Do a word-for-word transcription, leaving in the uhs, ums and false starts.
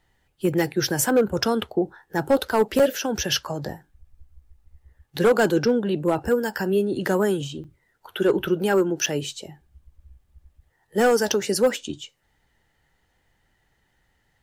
Jednak już na samym początku napotkał pierwszą przeszkodę. Droga do dżungli była pełna kamieni i gałęzi, które utrudniały mu przejście. Leo zaczął się złościć.